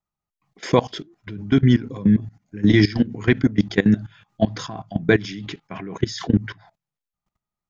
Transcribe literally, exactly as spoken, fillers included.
Forte de deux mille hommes, la Légion républicaine entra en Belgique par le Risquons-Tout.